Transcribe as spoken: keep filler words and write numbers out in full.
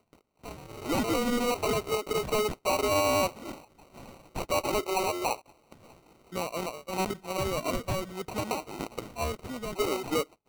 Yang kedua anak kerajaan utara atau anak Malaya. Nah, anak anak Malaya, anak anak sama. Aku yang kerja.